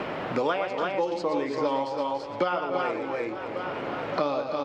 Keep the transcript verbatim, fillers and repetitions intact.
The last two votes on the exhaust, by the way, uh,